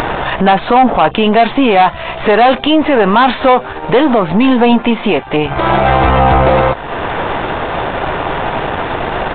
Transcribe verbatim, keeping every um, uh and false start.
Nazón Joaquín García será el quince de marzo del dos mil veintisiete.